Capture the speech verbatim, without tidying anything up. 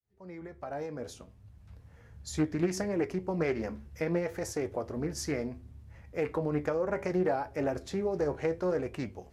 Disponible para Emerson. Si utilizan el equipo Meriam M F C cuatro mil cien, el comunicador requerirá el archivo de objeto del equipo.